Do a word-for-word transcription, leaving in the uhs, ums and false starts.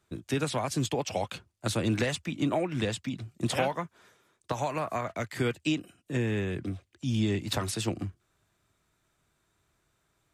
det, der svarer til en stor truck. Altså en lastbil, en ordentlig lastbil, en trucker, ja. der holder og er kørt ind øh, i, i tankstationen.